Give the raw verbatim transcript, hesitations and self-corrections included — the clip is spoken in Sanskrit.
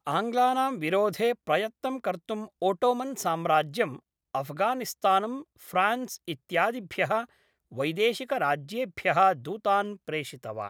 आङ्ग्लानां विरोधे प्रयत्नं कर्तुम् ओटोमन् साम्राज्यम्, अफ्घानिस्तानं, फ्रान्स् इत्यादिभ्यः वैदेशिकराज्येभ्यः दूतान् प्रेषितवान्।